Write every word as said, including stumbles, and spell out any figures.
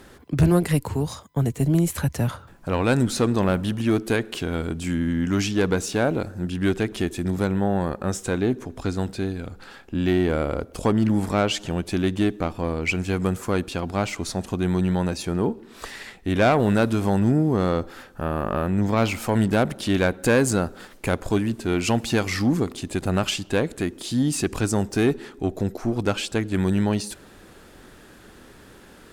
Benoît Grécourt en est administrateur. Alors là, nous sommes dans la bibliothèque euh, du logis abbatial, une bibliothèque qui a été nouvellement euh, installée pour présenter euh, les euh, trois mille ouvrages qui ont été légués par euh, Geneviève Bonnefoy et Pierre Brache au Centre des Monuments Nationaux. Et là, on a devant nous euh, un, un ouvrage formidable qui est la thèse qu'a produite Jean-Pierre Jouve, qui était un architecte et qui s'est présenté au concours d'architectes des monuments historiques.